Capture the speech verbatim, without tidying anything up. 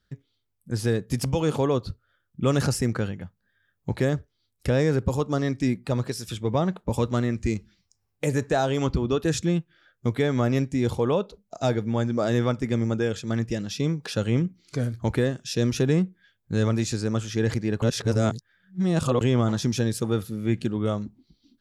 זה תצבור יכולות, לא נכסים כרגע, אוקיי? כרגע זה פחות מעניין אותי כמה כסף יש בבנק, פחות מעניין אותי איזה תארים או תעודות יש לי, אוקיי? מעניין אותי יכולות, אגב, אני הבנתי גם עם הדרך שמעניין אותי אנשים, קשרים, כן. אוקיי? שם שלי, הבנתי שזה משהו שילך איתי לכל שכזה, מי החלורים, האנשים שאני סובב סביבי, כאילו גם